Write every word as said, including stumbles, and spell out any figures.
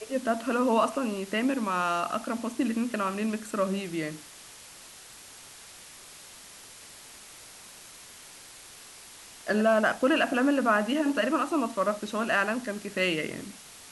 الكوميديا بتاعته حلوه، هو اصلا يعني تامر مع اكرم حسني الاتنين كانوا عاملين ميكس رهيب يعني. لا لا، كل الافلام اللي بعديها انا تقريبا اصلا ما اتفرجتش، هو الاعلان كان كفايه يعني.